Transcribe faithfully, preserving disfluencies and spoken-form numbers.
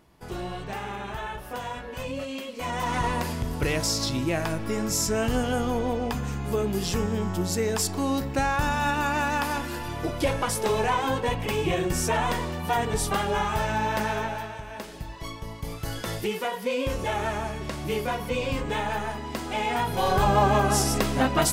Toda a família, preste atenção, vamos juntos escutar o que a Pastoral da Criança vai nos falar. Viva a vida, viva a vida, é a voz da Pastoral.